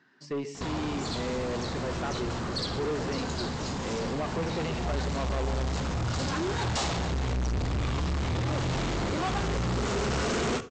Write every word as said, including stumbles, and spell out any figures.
Não sei se é, você vai saber. Por exemplo, é, uma coisa que a gente faz no novo aluno